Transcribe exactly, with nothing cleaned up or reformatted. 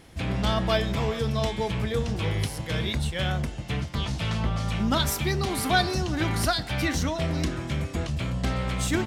На больную ногу плюнул сгоряча, на спину взвалил рюкзак тяжелый,